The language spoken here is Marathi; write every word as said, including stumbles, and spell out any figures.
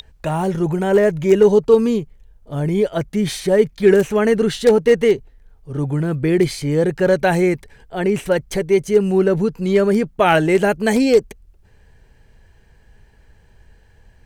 काल रुग्णालयात गेलो होतो मी आणि अतिशय किळसवाणे दृश्य होते ते. रुग्ण बेड शेअर करत आहेत आणि स्वच्छतेचे मूलभूत नियमही पाळले जात नाहीयेत.